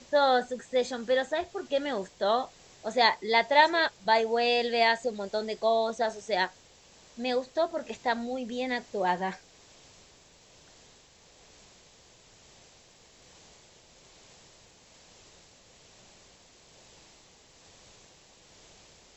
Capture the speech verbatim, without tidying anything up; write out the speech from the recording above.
Todo Succession, pero ¿sabes por qué me gustó? O sea, la trama va y vuelve, hace un montón de cosas, o sea, me gustó porque está muy bien actuada.